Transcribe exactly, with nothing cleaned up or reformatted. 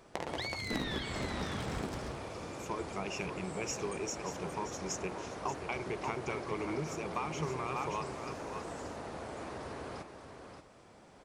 Erfolgreicher Investor ist auf der Forbes-Liste. Auch ein bekannter Kolumnist. Er war schon mal vor